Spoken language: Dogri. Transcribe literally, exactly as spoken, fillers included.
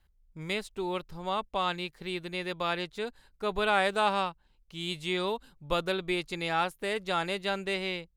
में स्टोर थमां पानी खरीदने दे बारे च घबराए दा हा की जे ओह् बदल बेचने आस्तै जाने जंदे हे।